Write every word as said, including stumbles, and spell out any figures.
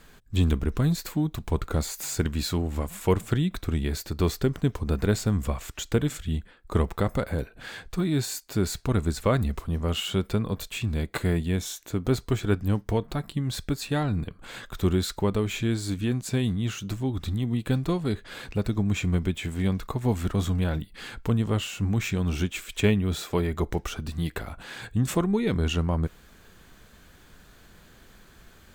Dzień dobry Państwu, tu podcast z serwisu W A W for Free, który jest dostępny pod adresem w a w cztery free kropka p l. To jest spore wyzwanie, ponieważ ten odcinek jest bezpośrednio po takim specjalnym, który składał się z więcej niż dwóch dni weekendowych, dlatego musimy być wyjątkowo wyrozumiali, ponieważ musi on żyć w cieniu swojego poprzednika. Informujemy, że mamy